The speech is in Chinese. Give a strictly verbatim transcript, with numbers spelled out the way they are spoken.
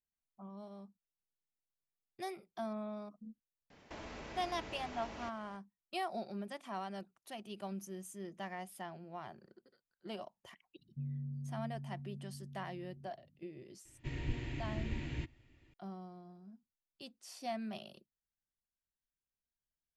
哦，那嗯、呃在那边的话，因为我我们在台湾的最低工资是大概三万六台币，三万六台币就是大约等于三呃一千美